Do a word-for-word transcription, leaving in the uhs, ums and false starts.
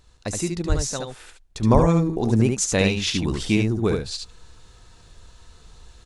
I said to myself, tomorrow or the next day she will hear the worst.